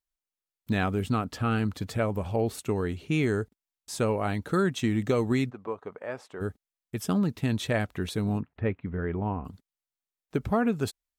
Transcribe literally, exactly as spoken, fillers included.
Now, there's not time to tell the whole story here, so I encourage you to go read the book of Esther. It's only ten chapters and won't take you very long. The part of the